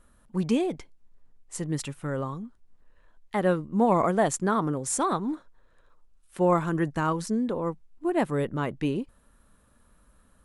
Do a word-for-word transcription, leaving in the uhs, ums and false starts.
"We did," said Mister Furlong, "at a more or less nominal sum. Four hundred thousand, or whatever it might be."